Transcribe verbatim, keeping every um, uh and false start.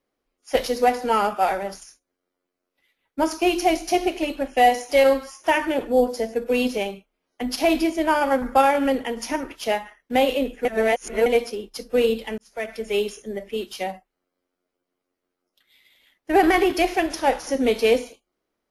such as West Nile virus. Mosquitoes typically prefer still, stagnant water for breeding, and changes in our environment and temperature may influence their ability to breed and spread disease in the future. There are many different types of midges,